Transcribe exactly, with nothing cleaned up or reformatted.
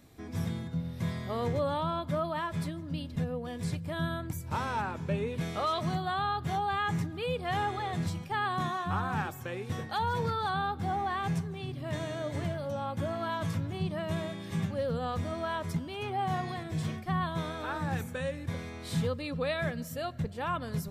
Oh, we'll all go out to meet her when she comes. Hi, babe. Oh, we'll all go out to meet her when she comes. Hi, babe. Oh, we'll all go out to meet her. We'll all go out to meet her. We'll all go out to meet her when she comes. Hi, babe. She'll be wearing silk pajamas